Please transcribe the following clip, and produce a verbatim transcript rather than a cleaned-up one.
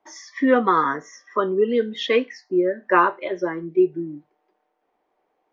Das Fürmaß von William Shakespeare gab er sein Debüt.